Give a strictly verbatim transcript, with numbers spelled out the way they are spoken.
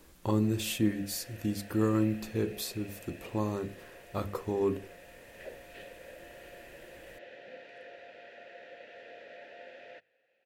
On the shoots, these growing tips of the plant are called